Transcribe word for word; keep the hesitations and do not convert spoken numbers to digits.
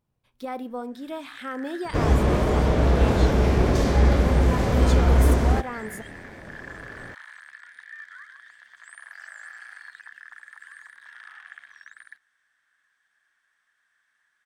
گریبانگیر همه اعضای